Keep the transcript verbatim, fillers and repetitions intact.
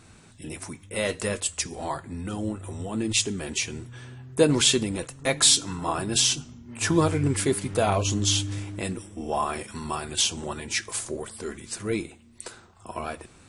And if we add that to our known one inch dimension, then we're sitting at x minus two hundred fifty thousandths and y minus one inch four thirty-three. Alright,